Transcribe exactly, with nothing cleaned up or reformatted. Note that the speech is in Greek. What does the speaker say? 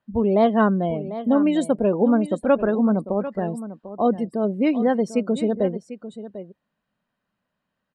που λέγαμε, που λέγαμε νομίζω στο προηγούμενο, νομίζω στο προ-προηγούμενο podcast, podcast, ότι το δύο χιλιάδες είκοσι, ρε παιδί,